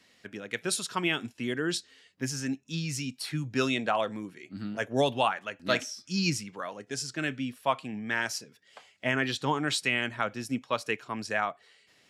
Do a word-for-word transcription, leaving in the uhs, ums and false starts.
It'd be like, if this was coming out in theaters, this is an easy two billion dollars movie, mm-hmm. like worldwide, like, yes. like easy, bro. Like this is going to be fucking massive. And I just don't understand how Disney Plus Day comes out